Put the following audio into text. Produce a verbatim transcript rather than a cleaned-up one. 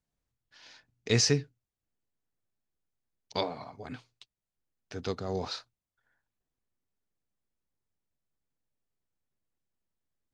¿Ese? Oh, bueno, te toca a vos.